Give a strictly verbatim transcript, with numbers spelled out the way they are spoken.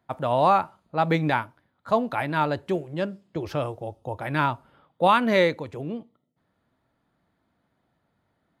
Đó là bình đẳng, không cái nào là chủ nhân, chủ sở của, của cái nào. Quan hệ của chúng